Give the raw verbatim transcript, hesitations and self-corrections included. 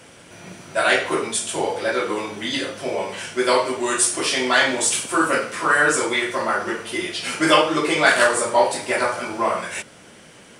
that I couldn't talk, let alone read a poem, without the words pushing my most fervent prayers away from my ribcage, without looking like I was about to get up and run.